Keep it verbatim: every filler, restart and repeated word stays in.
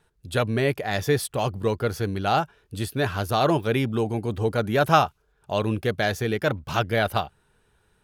جب میں ایک ایسے اسٹاک بروکر سے ملا جس نے ہزاروں غریب لوگوں کو دھوکہ دیا تھا اور ان کے پیسے لے کر بھاگ گیا تھا۔